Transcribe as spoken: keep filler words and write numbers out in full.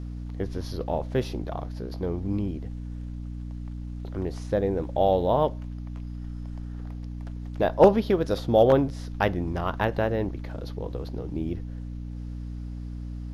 because this is all fishing docks, so there's no need. I'm just setting them all up. Now over here with the small ones, I did not add that in because, well, there was no need.